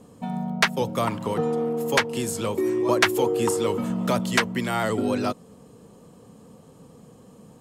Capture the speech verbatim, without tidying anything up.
Fuck uncut, fuck his love. What the fuck is love? Cocky up in our wall.